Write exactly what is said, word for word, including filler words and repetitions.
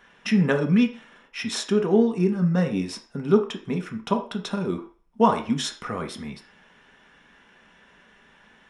Do you know me?" She stood all in a maze and looked at me from top to toe. "Why, you surprise me."